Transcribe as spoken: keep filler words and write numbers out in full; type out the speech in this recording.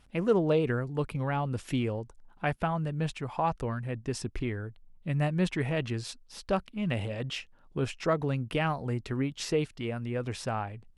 A little later, looking around the field, I found that Mister Hawthorne had disappeared, and that Mister Hedges, stuck in a hedge, was struggling gallantly to reach safety on the other side.